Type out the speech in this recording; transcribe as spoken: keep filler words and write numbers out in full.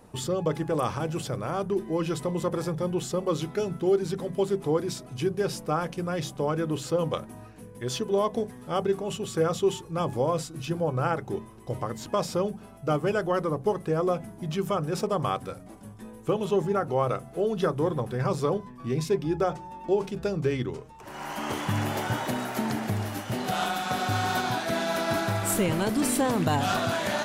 O samba aqui pela Rádio Senado. Hoje estamos apresentando sambas de cantores e compositores de destaque na história do samba. Este bloco abre com sucessos na voz de Monarco, com participação da velha guarda da Portela e de Vanessa da Mata. Vamos ouvir agora Onde a Dor Não Tem Razão e, em seguida, O Quitandeiro. Cena do Samba.